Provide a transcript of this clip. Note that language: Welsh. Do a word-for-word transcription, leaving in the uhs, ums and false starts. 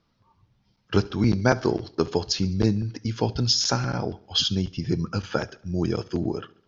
Rydw i'n meddwl dy fod ti'n mynd i fod yn sâl os wnei di ddim yfed mwy o ddŵr.